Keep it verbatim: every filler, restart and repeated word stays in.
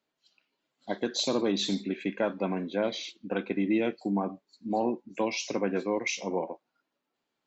Aquest servei simplificat de menjars requeriria com a molt dos treballadors a bord.